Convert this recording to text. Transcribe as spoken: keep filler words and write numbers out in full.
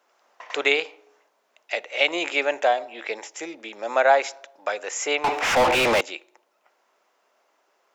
Today, at any given time, you can still be memorized by the same foggy magic.